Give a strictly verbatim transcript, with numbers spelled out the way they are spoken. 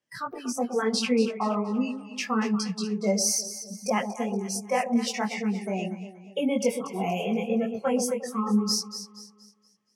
companies like Lend Street are really trying to do this debt thing, this debt restructuring thing in a different way, in a, in a place that comes